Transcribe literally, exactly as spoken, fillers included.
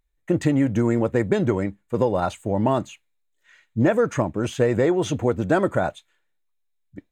continue doing what they've been doing for the last four months. Never-Trumpers say they will support the Democrats